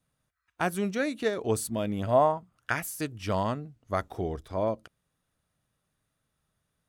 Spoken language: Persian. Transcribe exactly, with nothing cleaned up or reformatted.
از اونجایی که عثمانی‌ها قصد جان و کردها